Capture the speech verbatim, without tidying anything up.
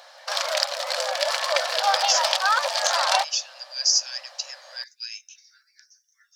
On the west side of Tamarack Lake.